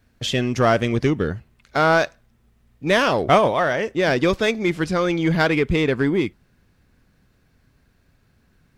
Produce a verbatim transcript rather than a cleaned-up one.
driving with Uber? Uh, now. Oh, all right. Yeah, you'll thank me for telling you how to get paid every week.